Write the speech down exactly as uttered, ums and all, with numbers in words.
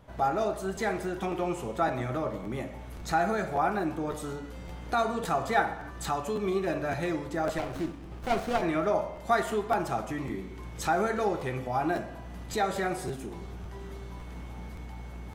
把肉汁、酱汁通通锁在牛肉里面，才会滑嫩多汁。倒入炒酱，炒出迷人的黑胡椒香气。放出来牛肉，快速拌炒均匀，才会肉甜滑嫩，焦香十足。